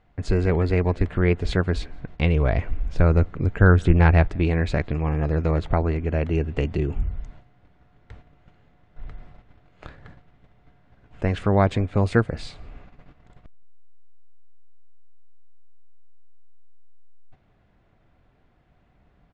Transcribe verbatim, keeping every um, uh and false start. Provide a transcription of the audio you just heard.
Says it was able to create the surface anyway. So the, the curves do not have to be intersecting one another, though it's probably a good idea that they do. Thanks for watching Fill Surface.